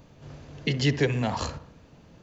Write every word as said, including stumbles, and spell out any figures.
иди ты нах